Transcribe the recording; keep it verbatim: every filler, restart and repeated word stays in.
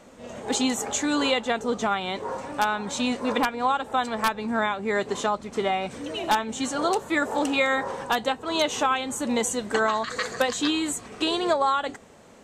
She's truly a gentle giant. Um, she, we've been having a lot of fun with having her out here at the shelter today. Um, she's a little fearful here, uh, definitely a shy and submissive girl, but she's gaining a lot of